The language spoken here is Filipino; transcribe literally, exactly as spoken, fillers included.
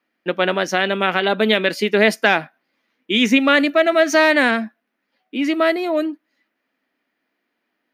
Ano pa naman sana mga kalaban niya? Mercito Gesta. Easy money pa naman sana. Easy money yun.